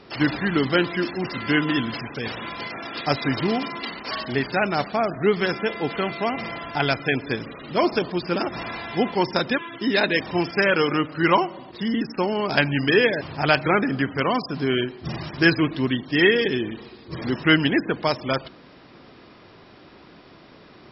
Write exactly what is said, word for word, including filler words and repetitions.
depuis le vingt-huit août deux mille dix-sept. À ce jour, l'État n'a pas reversé aucun franc à la synthèse. Donc c'est pour cela, vous constatez qu'il y a des concerts récurrents qui sont animés à la grande indifférence de, des autorités. Le Premier ministre passe là.